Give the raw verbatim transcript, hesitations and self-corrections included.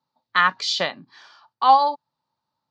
action. Always